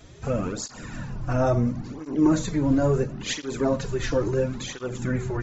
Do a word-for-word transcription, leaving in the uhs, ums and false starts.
pose. Um, most of you will know that she was relatively short-lived. She lived thirty-four